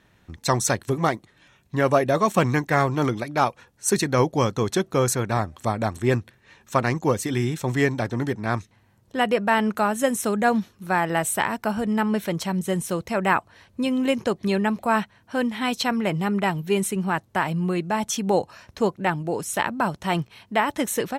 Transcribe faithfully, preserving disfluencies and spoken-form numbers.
trong sạch vững mạnh. Nhờ vậy đã góp phần nâng cao năng lực lãnh đạo, sức chiến đấu của tổ chức cơ sở Đảng và đảng viên. Phản ánh của Sĩ Lý, phóng viên Đài Tiếng nói Việt Nam. Là địa bàn có dân số đông và là xã có hơn năm mươi phần trăm dân số theo đạo, nhưng liên tục nhiều năm qua, hơn hai trăm lẻ năm đảng viên sinh hoạt tại mười ba chi bộ thuộc Đảng bộ xã Bảo Thành đã thực sự phát